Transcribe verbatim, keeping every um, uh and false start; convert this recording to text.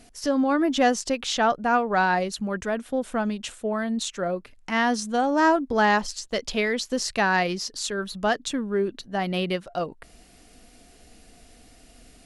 Still more majestic shalt thou rise, more dreadful from each foreign stroke, as the loud blast that tears the skies serves but to root thy native oak.